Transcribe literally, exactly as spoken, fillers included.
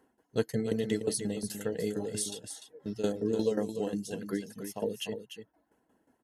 The community was named for Aeolus, the ruler of winds in Greek mythology.